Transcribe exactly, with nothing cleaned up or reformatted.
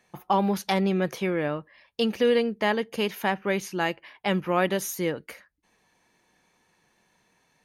of almost any material, including delicate fabrics like embroidered silk.